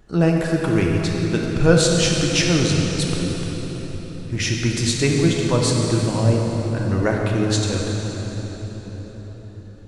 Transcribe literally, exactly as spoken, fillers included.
Length agreed that the person should be chosen in this group, who should be distinguished by some divine and miraculous token.